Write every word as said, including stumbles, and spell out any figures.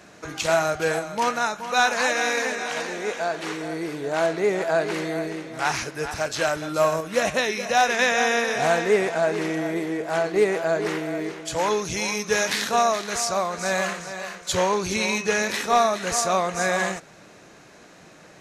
کعبه منوره علی علی علی مهد تجلای حیدره علی علی علی علی توحید خالصانه توحید خالصانه